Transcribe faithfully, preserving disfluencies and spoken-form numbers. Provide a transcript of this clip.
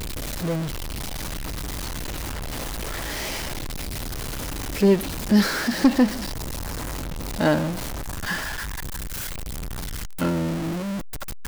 네. 그, 어. 음.